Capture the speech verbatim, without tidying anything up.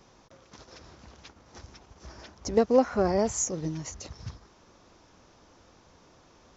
у тебя плохая особенность